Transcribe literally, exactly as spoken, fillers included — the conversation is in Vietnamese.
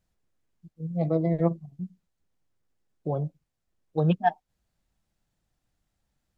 Ngày bolero. Ủa, ủa nhưng mà